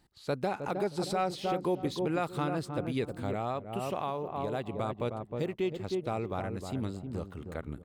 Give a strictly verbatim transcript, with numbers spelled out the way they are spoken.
سدہَ اَگست زٕساس شے گوٚو بسم اللہ خانَس طبیعت خراب تہٕ سُہ آو علاجہِ باپتھ ہیریٹیج ہسپتال وارانسی منٛز دٲخٕل کرنہٕ۔